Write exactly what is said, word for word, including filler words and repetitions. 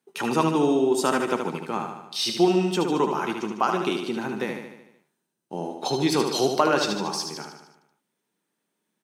경상도 사람이다 보니까 기본적으로 말이 좀 빠른 게 있긴 한데 어, 거기서 더 빨라지는 것 같습니다.